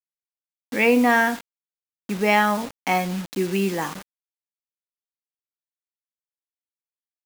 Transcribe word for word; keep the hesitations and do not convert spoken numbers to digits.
Reina, Ewell, and Dewilla.